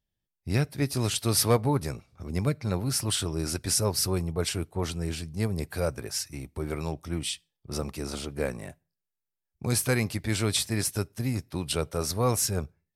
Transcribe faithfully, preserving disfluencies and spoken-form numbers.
Я ответил, что свободен, внимательно выслушал и записал в свой небольшой кожаный ежедневник адрес и повернул ключ в замке зажигания. Мой старенький Peugeot четыреста три тут же отозвался,